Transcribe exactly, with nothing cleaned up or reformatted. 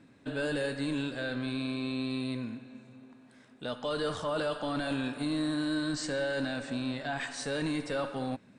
البلد الأمين لقد خلقنا الإنسان في أحسن تقويم